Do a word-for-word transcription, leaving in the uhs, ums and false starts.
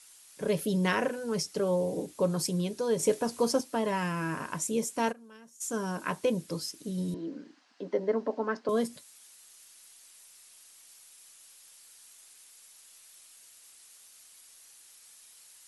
refinar nuestro conocimiento de ciertas cosas para así estar más uh, atentos y entender un poco más todo esto.